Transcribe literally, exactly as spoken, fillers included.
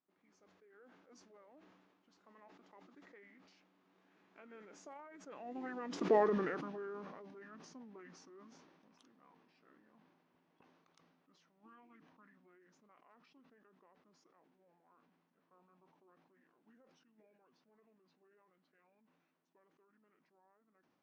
a piece up there as well, just coming off the top of the cage. And then the sides and all the way around to the bottom and everywhere, I layered some laces. Let's zoom out and show you. This really pretty lace, and I actually think I got this at Walmart, if I remember correctly. We have two Walmarts. One of them is way out in town. It's about a thirty minute drive, and I